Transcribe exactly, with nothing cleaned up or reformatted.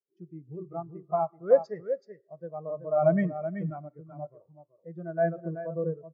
ত্রুটি ভুল ভ্রান্তি পাপ রয়েছে, অতএব আল্লাহ রাব্বুল আলামিন আমাকে ক্ষমা করো। এইজন্য লাইলাতুল কদরের